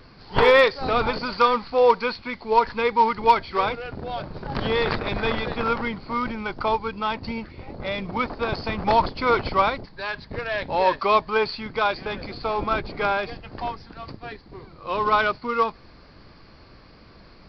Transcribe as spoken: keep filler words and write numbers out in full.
Yes, no, this is Zone four, District Watch, Neighborhood Watch, right? Yes, and they're delivering food in the COVID nineteen and with uh, Saint Mark's Church, right? That's correct. Oh, yes. God bless you guys. Thank you so much, guys. Get to post it on Facebook. All right, I'll put it on